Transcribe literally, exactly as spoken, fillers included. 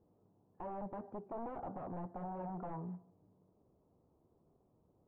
I am particular about my Tom Yam Goong.